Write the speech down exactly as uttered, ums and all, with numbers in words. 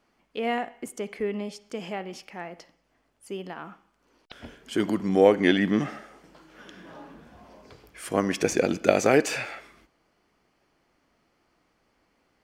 Er ist der König der Herrlichkeit. Selah. Schönen guten Morgen, ihr Lieben. Ich freue mich, dass ihr alle da seid.